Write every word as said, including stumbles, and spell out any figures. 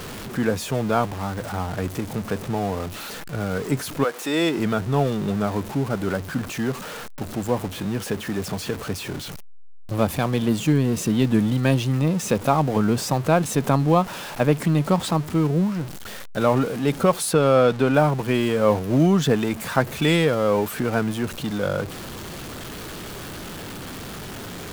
La population d'arbres a, a été complètement euh, euh, exploitée et maintenant on, on a recours à de la culture pour pouvoir obtenir cette huile essentielle précieuse. On va fermer les yeux et essayer de l'imaginer. Cet arbre, le santal, c'est un bois avec une écorce un peu rouge. Alors l'écorce de l'arbre est euh, rouge, elle est craquelée euh, au fur et à mesure qu'il... Euh,